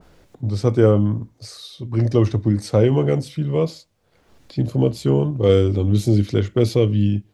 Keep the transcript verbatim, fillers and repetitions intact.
Und das hat ja, das bringt, glaube ich, der Polizei immer ganz viel was, die Information, weil dann wissen sie vielleicht besser, wie